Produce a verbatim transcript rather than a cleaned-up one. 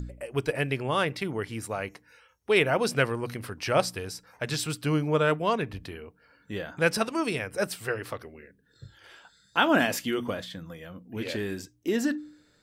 with the ending line too, where he's like, wait, I was never looking for justice. I just was doing what I wanted to do. Yeah. And that's how the movie ends. That's very fucking weird. I want to ask you a question, Liam, which yeah. is, is it